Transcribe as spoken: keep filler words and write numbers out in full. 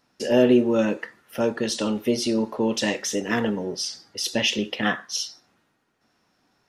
His early work focused on visual cortex in animals, especially cats.